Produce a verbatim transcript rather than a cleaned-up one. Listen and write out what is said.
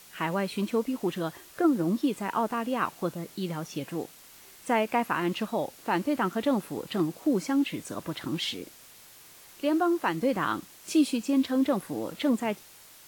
海外寻求庇护者更容易在澳大利亚获得医疗协助。在该法案之后，反对党和政府正互相指责不诚实。联邦反对党继续坚称政府正在